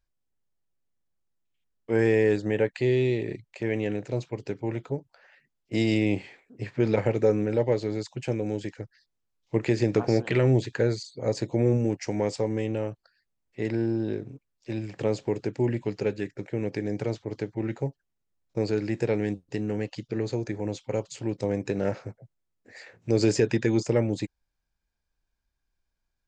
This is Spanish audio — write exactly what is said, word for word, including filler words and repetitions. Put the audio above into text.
Pues mira que, que venía en el transporte público y, y pues la verdad me la paso es escuchando música, porque siento Ah, como que sí. la música es, hace como mucho más amena el, el transporte público, el trayecto que uno tiene en transporte público. Entonces literalmente no me quito los audífonos para absolutamente nada. No sé si a ti te gusta la música.